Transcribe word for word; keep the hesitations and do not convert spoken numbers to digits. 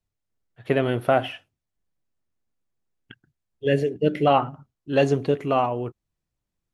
كده ما ينفعش. لازم تطلع، لازم تطلع